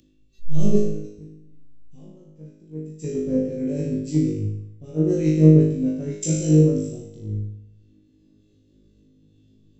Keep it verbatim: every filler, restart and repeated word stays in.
ചെറുപയറുകളുടെ രുചി വന്നു. പറഞ്ഞറിയിക്കാൻ പറ്റില്ല, കഴിച്ചാൽ തന്നെ മനസ്സിലാകത്തുള്ളൂ.